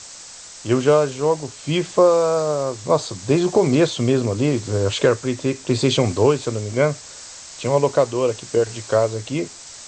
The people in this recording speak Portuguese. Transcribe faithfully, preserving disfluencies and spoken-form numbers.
Eu já jogo FIFA, nossa, desde o começo mesmo ali, eh, acho que era Play- PlayStation dois, se eu não me engano. Tinha uma locadora aqui perto de casa aqui.